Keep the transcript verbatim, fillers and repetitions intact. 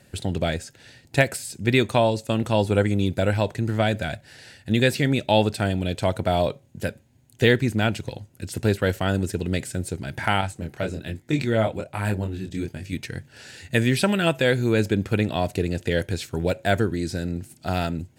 personal device. Texts, video calls, phone calls, whatever you need, BetterHelp can provide that. And you guys hear me all the time when I talk about that therapy is magical. It's the place where I finally was able to make sense of my past, my present, and figure out what I wanted to do with my future. If you're someone out there who has been putting off getting a therapist for whatever reason, um,